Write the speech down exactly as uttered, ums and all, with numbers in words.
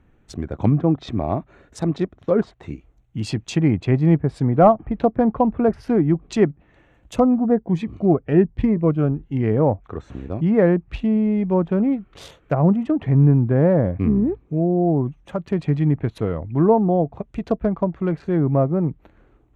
습니다. 검정 치마 삼 집 Thirsty. 이십칠 위 재진입했습니다. 피터팬 컴플렉스 육 집 천구백구십구 엘피 버전이에요. 그렇습니다. 이 엘피 버전이 나온 지 좀 됐는데 음. 오 차트에 재진입했어요. 물론 뭐 피터팬 컴플렉스의 음악은